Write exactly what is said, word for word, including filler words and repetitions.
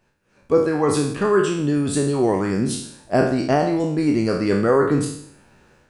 But there was encouraging news in New Orleans at the annual meeting of the Americans